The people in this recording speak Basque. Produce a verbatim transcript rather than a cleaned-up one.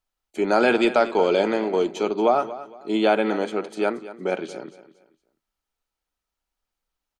Finalerdietako lehenengo hitzordua hilaren hemezortzian berri zen.